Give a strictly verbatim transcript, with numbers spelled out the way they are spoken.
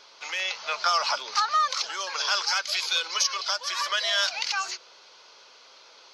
نلقاو الحل. اليوم الحل قاعد في المشكل قاعد في ثمانية